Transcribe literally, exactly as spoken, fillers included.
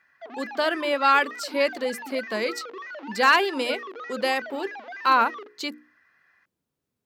उत्तर मेवाड़ क्षेत्र स्थित अछि जाहिमे उदयपुर आ चित